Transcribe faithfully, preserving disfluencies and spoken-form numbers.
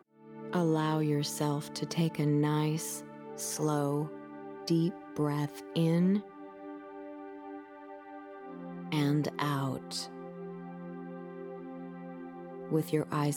Allow yourself to take a nice, slow, deep breath in and out. With your eyes